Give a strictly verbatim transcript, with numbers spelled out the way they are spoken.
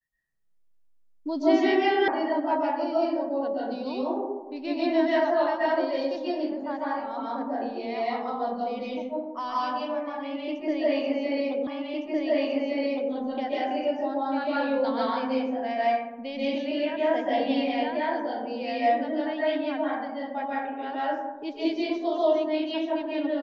मुझे भी मुझे भी मैं मैं दिन दफा पार्टी को ही ही सपोर्ट सपोर्ट करती करती हूँ, हूँ। क्योंकि क्योंकि मुझे मुझे ऐसा ऐसा लगता है लगता वो है वो देश के देश के कितने कितने सारे सारे काम काम करती करती है है, और और मतलब मतलब देश देश को को आगे आगे बढ़ाने बढ़ाने में में किस किस तरीके तरीके से से मतलब में किस किस तरीके तरीके से से मतलब मतलब कैसे कैसे कैसे कौन कौन क्या क्या योगदान योगदान दे दे सकता सकता है, है, देश के देश लिए के लिए क्या क्या सही सही है, है, क्या क्या जरूरी जरूरी है। है। मुझे मुझे लगता है लगता है ये ये भारतीय भारतीय जनता जनता पार्टी पार्टी के के पास पास इस इस चीज को चीज को सोचने सोचने की की शक्ति, मुझे शक्ति लगता